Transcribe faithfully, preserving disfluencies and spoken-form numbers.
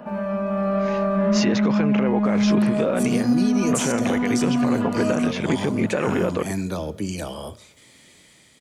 Si escogen revocar su ciudadanía, no serán requeridos para completar el servicio militar obligatorio.